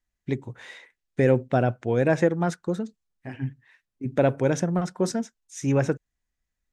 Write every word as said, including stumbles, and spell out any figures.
explico. Pero para poder hacer más cosas, ajá, y para poder hacer más cosas, sí vas a